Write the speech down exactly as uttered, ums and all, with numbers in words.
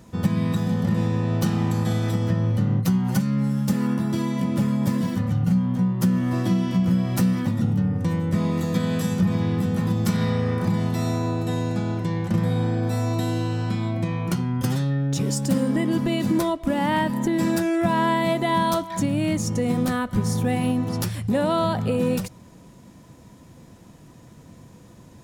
Just a little bit more breath to ride out this day might be strange. No